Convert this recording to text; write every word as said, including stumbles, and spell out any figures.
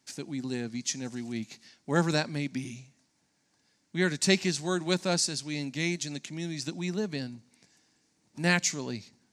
that we live each and every week, wherever that may be. We are to take his word with us as we engage in the communities that we live in, naturally,